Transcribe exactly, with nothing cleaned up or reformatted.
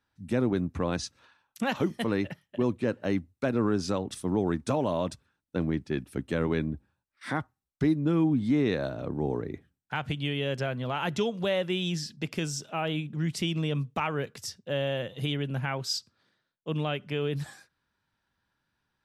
get a win price. Hopefully, we'll get a better result for Rory Dollard than we did for Gerwin. Happy New Year, Rory. Happy New Year, Daniel. I don't wear these because I routinely am barracked uh, here in the house, unlike going